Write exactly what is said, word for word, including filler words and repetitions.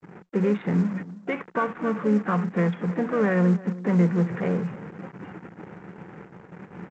addition, six Baltimore police officers were temporarily suspended with pay.